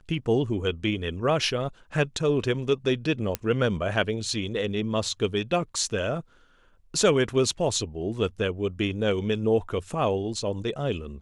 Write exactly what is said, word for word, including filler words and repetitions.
People who had been in Russia had told him that they did not remember having seen any Muscovy ducks there, so it was possible that there would be no Minorca fowls on the island.